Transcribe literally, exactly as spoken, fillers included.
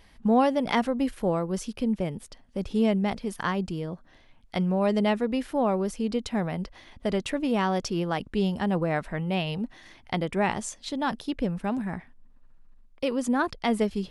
More than ever before was he convinced that he had met his ideal, and more than ever before was he determined that a triviality like being unaware of her name and address should not keep him from her. It was not as if he